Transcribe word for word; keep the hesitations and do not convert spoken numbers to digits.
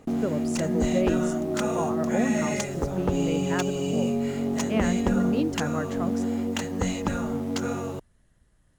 Philip several days while our own house is being made habitable, and in the meantime our trunks